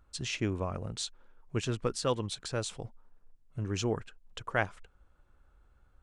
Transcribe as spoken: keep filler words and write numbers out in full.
to eschew violence, which is but seldom successful, and resort to craft.